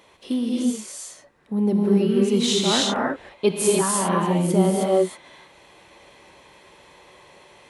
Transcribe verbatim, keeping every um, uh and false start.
Peace. When the breeze is sharp, it sighs and says,